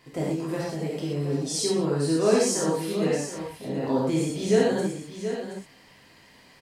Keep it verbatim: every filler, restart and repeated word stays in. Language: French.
Tu as découvert avec l'émission euh, The Voice, en film, euh, en des épisodes. Hein, des épisodes.